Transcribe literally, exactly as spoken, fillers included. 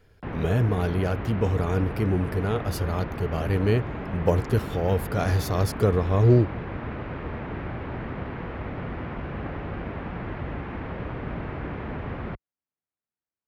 میں مالیاتی بحران کے ممکنہ اثرات کے بارے میں بڑھتے خوف کا احساس کر رہا ہوں۔